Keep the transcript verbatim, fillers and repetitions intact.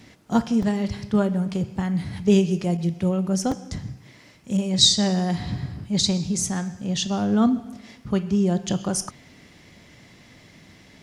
akivel tulajdonképpen végig együtt dolgozott, és, és én hiszem és vallom, hogy díjat csak az